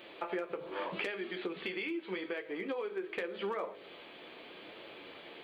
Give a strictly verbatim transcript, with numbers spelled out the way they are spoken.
I forgot to Kevin do some C Ds for me back then. You know what it is, Kevin? It's real.